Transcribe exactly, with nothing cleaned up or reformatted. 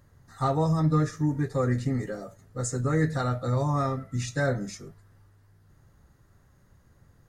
هوا هم داشت رو به تاریکی می رفت و صدای ترقه ها هم بیشتر می شد.